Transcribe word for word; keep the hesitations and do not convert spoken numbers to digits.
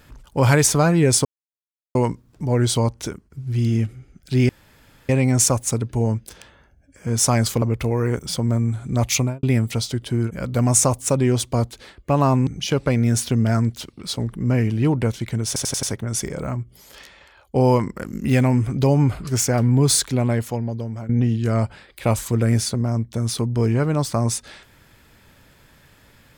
Och här i Sverige så var det ju så att vi, regeringen satsade på Science for Laboratory som en nationell infrastruktur där man satsade just på att bland annat köpa in instrument som möjliggjorde att vi kunde sekvensera. Och genom de ska säga, musklerna i form av de här nya kraftfulla instrumenten så börjar vi någonstans